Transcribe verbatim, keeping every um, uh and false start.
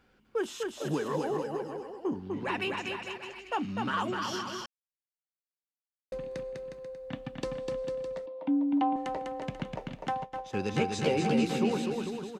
A squirrel? Rabbit? A mouse? So the next day when he saw it,